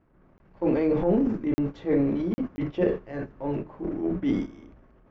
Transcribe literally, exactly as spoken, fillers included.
Kong Eng Hong, Lim Cherng Yih Richard and Ong Koh Bee.